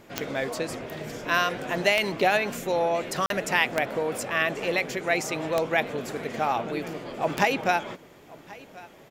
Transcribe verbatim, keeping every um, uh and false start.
electric motors, um, and then going for time attack records and electric racing world records with the car. We, on paper,